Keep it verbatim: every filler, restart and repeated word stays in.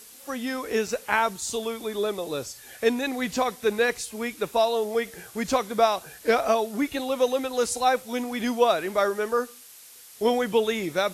for you is absolutely limitless. And then we talked the next week, the following week, we talked about uh, uh, we can live a limitless life when we do what? Anybody remember? When we believe.